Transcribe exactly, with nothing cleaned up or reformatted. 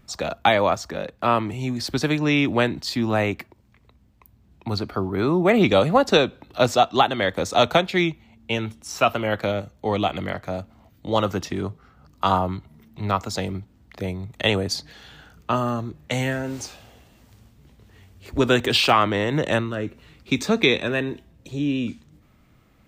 ayahuasca. Um, he specifically went to like, was it Peru? Where did he go? He went to uh, Latin America, a country in South America or Latin America, one of the two. Um, not the same thing. Anyways, um, and with like a shaman, and like he took it, and then he